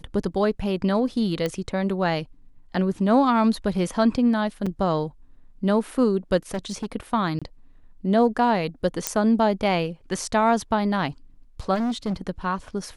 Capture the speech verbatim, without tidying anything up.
but the boy paid no heed as he turned away, and with no arms but his hunting knife and bow, no food but such as he could find, no guide but the sun by day, the stars by night, plunged into the pathless